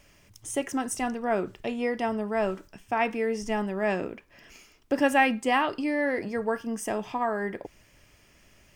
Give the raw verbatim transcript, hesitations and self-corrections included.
six months down the road, a year down the road, five years down the road. Because I doubt you're you're working so hard